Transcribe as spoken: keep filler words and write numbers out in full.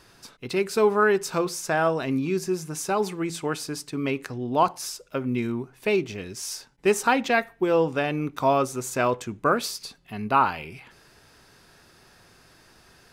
It takes over its host cell and uses the cell's resources to make lots of new phages. This hijack will then cause the cell to burst and die.